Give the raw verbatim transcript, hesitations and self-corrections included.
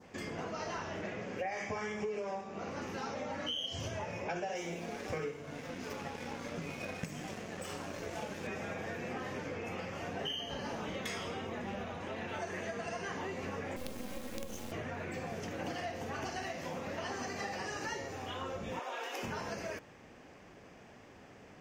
track point zero अंदर आइए थोड़ी